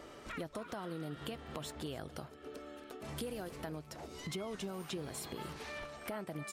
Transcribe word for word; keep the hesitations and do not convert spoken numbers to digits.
ja totaalinen kepposkielto. Kirjoittanut Jojo Gillespie. Kääntänyt